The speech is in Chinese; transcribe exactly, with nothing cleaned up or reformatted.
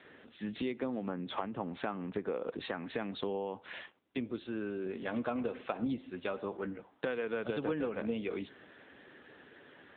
直接跟我们传统上这个想象说，并不是阳刚的反义词叫做温柔。对对对对，是温柔里面有一。